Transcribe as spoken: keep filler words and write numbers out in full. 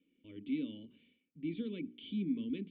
deal. These are like key moments